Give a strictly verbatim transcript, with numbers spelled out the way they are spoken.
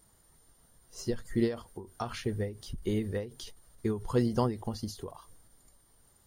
Circulaire aux archevêques et évêques et aux présidents des consistoires.